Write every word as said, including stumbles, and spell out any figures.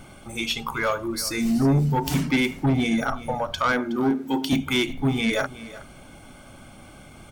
Haitian Creole, you say nous occuper Kounia. One more time, nous occuper Kounia.